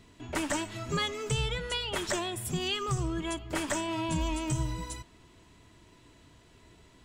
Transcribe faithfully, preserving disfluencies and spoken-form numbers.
मंदिर में जैसे मूरत है।